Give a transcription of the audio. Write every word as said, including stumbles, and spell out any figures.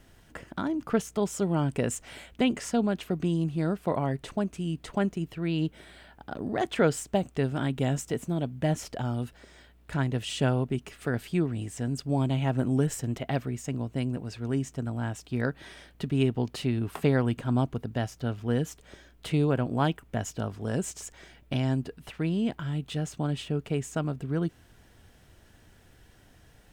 I'm Crystal Sarakas. Thanks so much for being here for our twenty twenty-three uh, retrospective, I guess. It's not a best of kind of show be- for a few reasons. One, I haven't listened to every single thing that was released in the last year to be able to fairly come up with a best of list. Two, I don't like best of lists. And three, I just want to showcase some of the really